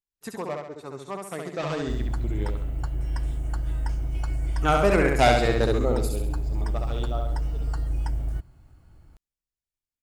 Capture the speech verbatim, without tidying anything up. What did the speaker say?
Tık odaklı çalışmak sanki daha iyi gibi duruyor. Ya ben öyle tercih ederim, öyle söyleyeyim o zaman, daha iyi daha